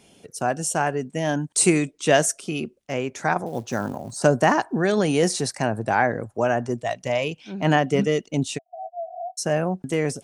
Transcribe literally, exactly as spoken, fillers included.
So I decided then to just keep a travel journal. So that really is just kind of a diary of what I did that day, and I did Mhm. it in Chicago. So there's